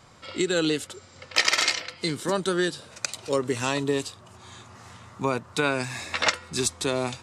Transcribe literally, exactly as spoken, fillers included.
either lift in front of it or behind it, but uh, just uh,